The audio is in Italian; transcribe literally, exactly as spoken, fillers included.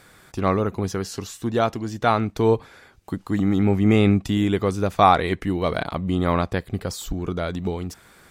No, allora è come se avessero studiato così tanto que- que- i movimenti, le cose da fare, e più, vabbè, abbini a una tecnica assurda di Boynes.